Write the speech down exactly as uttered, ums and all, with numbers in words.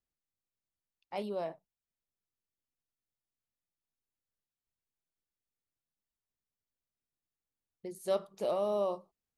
ايوه. بالظبط اه.